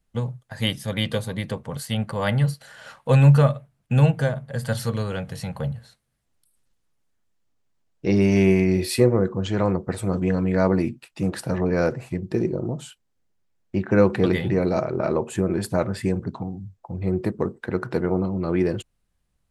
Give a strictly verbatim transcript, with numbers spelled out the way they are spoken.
así, solito, solito por cinco años, o nunca, nunca estar solo durante cinco años. Eh, siempre me considero una persona bien amigable y que tiene que estar rodeada de gente, digamos. Y creo que Ok. elegiría la, la, la opción de estar siempre con, con gente porque creo que también una, una vida en